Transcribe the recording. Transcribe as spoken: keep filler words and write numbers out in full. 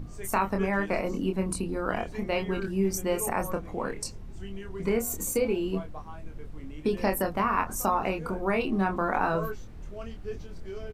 South America and even to Europe. They would use this as the port. This city, because of that, saw a great number of